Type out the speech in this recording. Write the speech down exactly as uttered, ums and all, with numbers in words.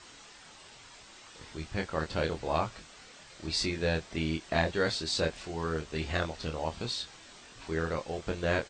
If we pick our title block, we see that the address is set for the Hamilton office. If we were to open that